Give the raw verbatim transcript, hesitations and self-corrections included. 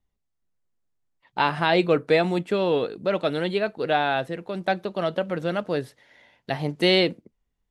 Ajá, y golpea mucho. Bueno, cuando uno llega a cu- a hacer contacto con otra persona, pues la gente.